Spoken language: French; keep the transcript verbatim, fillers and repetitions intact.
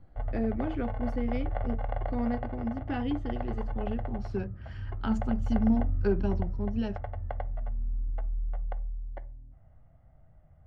Heu, moi, je leur conseillerais, on quand on a quand on dit Paris, c'est vrai que les étrangers pensent, heu, instinctivement, heu, pardon, quand on dit la